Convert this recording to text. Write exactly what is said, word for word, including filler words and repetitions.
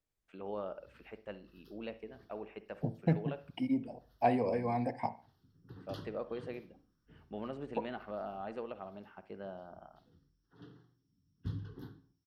في اللي هو في الحته الاولى كده، اول حته فوق في شغلك. اكيد، ايوه ايوه عندك حق. فبتبقى كويسه جدا. بمناسبه المنح بقى، عايز اقول لك على منحه كده